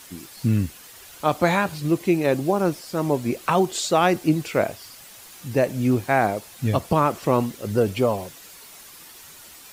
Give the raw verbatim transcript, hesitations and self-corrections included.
piece. Mm. Uh, perhaps looking at what are some of the outside interests that you have yeah. apart from the job.